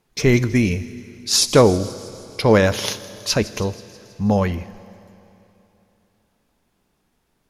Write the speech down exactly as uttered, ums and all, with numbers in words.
Ceg ddi, stow, troell, teitl, moi.